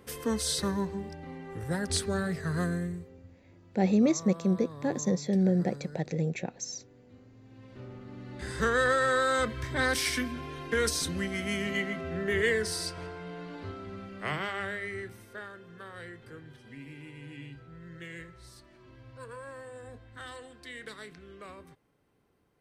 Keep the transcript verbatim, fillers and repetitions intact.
That's why I... But he missed making big bucks and soon went back to peddling drugs. Her passion, her sweetness, I found my completeness. Oh, how did I love